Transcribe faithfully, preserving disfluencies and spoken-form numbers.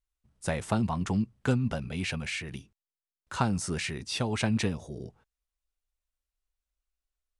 在藩王中根本没什么实力，看似是敲山震虎，